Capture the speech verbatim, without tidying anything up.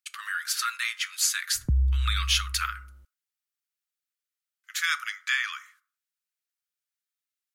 Premiering Sunday, June sixth, only on Showtime. It's happening daily.